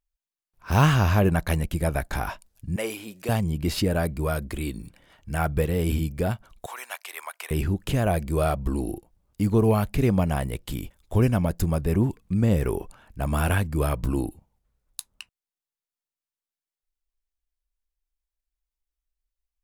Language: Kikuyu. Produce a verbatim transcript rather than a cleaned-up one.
Haha harĩ na kanyeki gathaka na ihinga nyingĩ cia rangi wa green, na mbere ya ihinga kũrĩ na kĩrĩma kĩraihu kĩa rangi wa blue. Igũrũ wa kĩrĩma na nyeki kũrĩ na matu matheru merũ na ma rangi wa blue.